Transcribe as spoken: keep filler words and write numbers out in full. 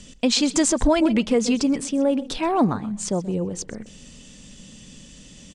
And she's disappointed because you didn't see Lady Caroline, Sylvia whispered.